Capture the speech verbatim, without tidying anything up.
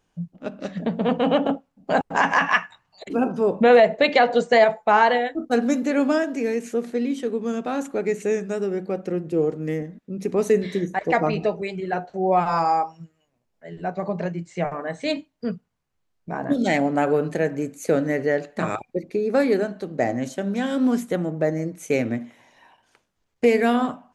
Vabbè, Vabbè, poi che altro stai a sono fare? talmente romantica che sto felice come una Pasqua che se n'è andato per quattro giorni. Non si può sentire Hai sto fatto. capito quindi la tua, la tua contraddizione, sì? Mm, bene. Non è una contraddizione in realtà, No. perché gli voglio tanto bene, ci amiamo, stiamo bene insieme. Però